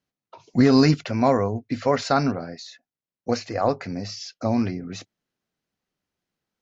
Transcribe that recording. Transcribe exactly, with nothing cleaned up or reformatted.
We'll leave tomorrow before sunrise, was the alchemist's only response.